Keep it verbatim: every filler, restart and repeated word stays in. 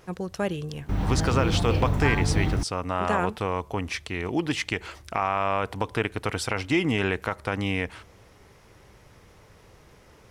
оплодотворения. Вы сказали, что это бактерии светятся на да. вот кончике удочки, а это бактерии, которые с рождения или как-то они...